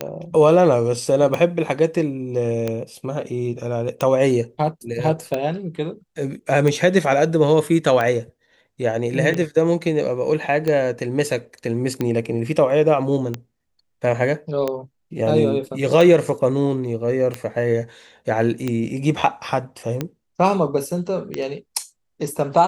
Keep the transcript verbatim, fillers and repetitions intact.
ولا انا، بس انا بحب الحاجات اللي اسمها ايه، اتقال عليها توعيه. هات لا، هادفة يعني كده. أه، مش هادف على قد ما هو فيه توعيه. يعني مم. الهادف ده ممكن يبقى بقول حاجه تلمسك تلمسني، لكن اللي فيه توعيه ده عموما. فاهم حاجه؟ اه. ايوه ايوه يعني فاهم. يغير في قانون، يغير في حاجه، يعني ي- يجيب حق حد. فاهم؟ فاهمك، بس انت يعني استمتعت